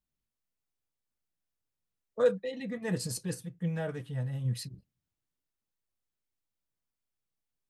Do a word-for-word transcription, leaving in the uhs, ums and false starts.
Böyle belli günler için spesifik günlerdeki yani en yüksek.